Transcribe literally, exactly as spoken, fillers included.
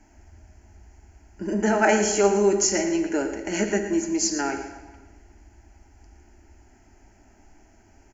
Давай еще лучше анекдот. Этот не смешной.